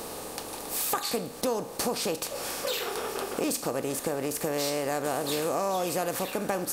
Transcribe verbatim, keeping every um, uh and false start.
Fucking don't push it. He's covered, he's covered, he's covered. Oh, he's on a fucking bounce.